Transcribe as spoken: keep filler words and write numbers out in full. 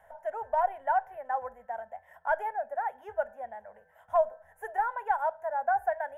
ಬಾರಿ ಲಾಟರಿಯನ್ನ ಹೊಡೆದಿದ್ದಾರಂತೆ. ಅದೇನಂತರ ಈ ವರದಿಯನ್ನ ನೋಡಿ. ಹೌದು, ಸಿದ್ದರಾಮಯ್ಯ ಆಪ್ತರಾದ ಸಣ್ಣ